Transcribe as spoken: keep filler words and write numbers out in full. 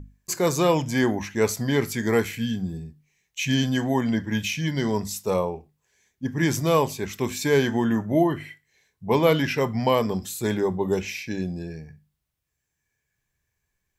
Сказал девушке о смерти графини, чьей невольной причиной он стал, и признался, что вся его любовь была лишь обманом с целью обогащения.